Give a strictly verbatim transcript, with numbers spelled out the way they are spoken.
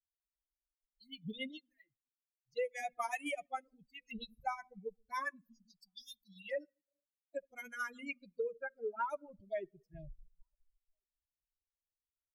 ई घृणित अछि जे व्यापारी अपन उचित हिस्साक भुगतान सुनिश्चित लेल प्रणालीक दोषक लाभ उठबैत छथि।